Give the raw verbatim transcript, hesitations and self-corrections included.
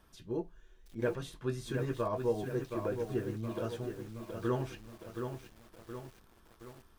Thibaut. Il n'a pas su se positionner par rapport au fait que bah, du coup il y avait une immigration blanche, blanche, blanche, blanche.